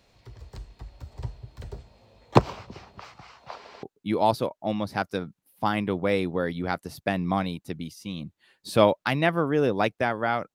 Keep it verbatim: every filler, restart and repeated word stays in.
You also almost have to find a way where you have to spend money to be seen. So I never really liked that route.